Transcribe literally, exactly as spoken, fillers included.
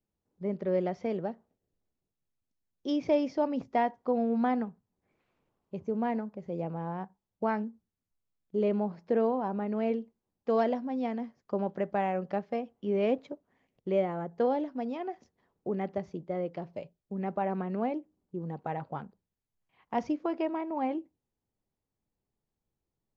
dentro de la selva y se hizo amistad con un humano. Este humano, que se llamaba Juan, le mostró a Manuel todas las mañanas cómo preparar un café y de hecho le daba todas las mañanas una tacita de café, una para Manuel y una para Juan. Así fue que Manuel